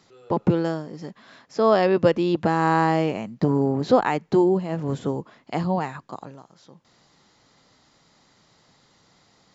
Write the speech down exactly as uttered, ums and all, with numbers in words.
popular is it so everybody buy and do so I do have also at home I got a lot also